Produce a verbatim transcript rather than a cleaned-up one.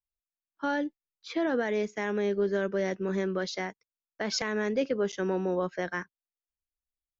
حال چرا برای سرمایه‌گذار باید مهم باشد و شرمنده که با شما موافقم.